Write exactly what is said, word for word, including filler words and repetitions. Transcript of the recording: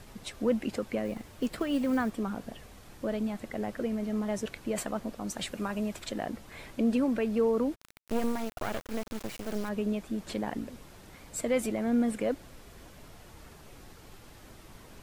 ውድ ኢትዮጵያውያን ኢትዮ ኢሉሚናንቲ ማህበር ወረኛ ተቀላቀሉ የመጀመሪያ ዙር ክፍያ ሰባት መቶ ሃምሳ ሺህ ብር ማግኘት ይችላሉ እንዲሁም በየወሩ የማይቋረጥ ሁለት መቶ ሺህ ብር ማግኘት ይችላሉ ስለዚህ ለመመዝገብ